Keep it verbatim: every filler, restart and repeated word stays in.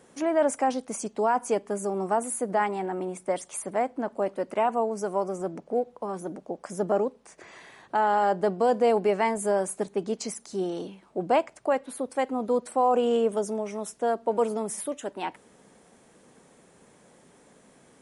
Може ли да разкажете ситуацията за онова заседание на Министерски съвет, на което е трябвало завода за Букук, за, Букук, за барут да бъде обявен за стратегически обект, което съответно да отвори възможността по-бързо да се случват някакви